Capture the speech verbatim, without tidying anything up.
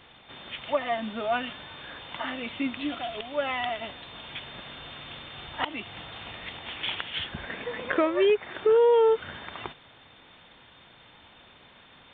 Ouais, Enzo, allez. Allez, c'est dur. Ouais. Allez. Comme il court.